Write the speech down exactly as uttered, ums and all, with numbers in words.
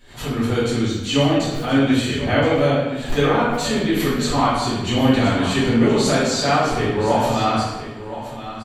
often referred to as joint ownership. However, there are two different types of joint ownership, and real estate salespeople are often asked